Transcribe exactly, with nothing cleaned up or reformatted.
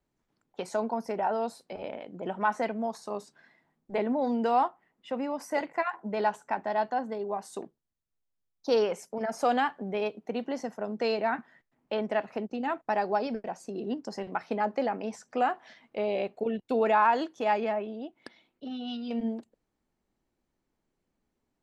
que son considerados eh, de los más hermosos del mundo, yo vivo cerca de las cataratas de Iguazú, que es una zona de tríplice frontera entre Argentina, Paraguay y Brasil. Entonces imagínate la mezcla eh, cultural que hay ahí. Y